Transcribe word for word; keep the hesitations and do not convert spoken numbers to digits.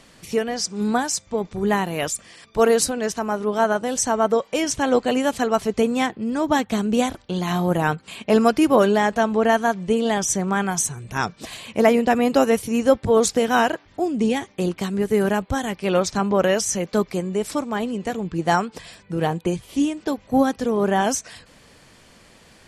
más populares. Por eso, en esta madrugada del sábado, esta localidad albaceteña no va a cambiar la hora. El motivo, la tamborada de la Semana Santa. El ayuntamiento ha decidido postergar un día el cambio de hora para que los tambores se toquen de forma ininterrumpida durante ciento cuatro horas